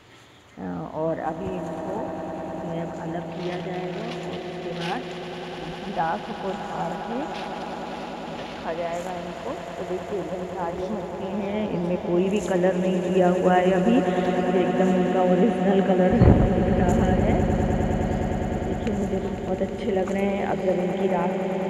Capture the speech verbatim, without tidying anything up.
और अभी इनको अलग किया जाएगा और उसके बाद राख को झाड़ के रखा जाएगा इनको। तो देखिए इतनी सारी मछली हैं, इनमें कोई भी कलर नहीं किया हुआ है अभी, एकदम इनका ओरिजिनल कलर दिख रहा है। देखिए मुझे तो बहुत अच्छे लग रहे हैं। अब जब इनकी राख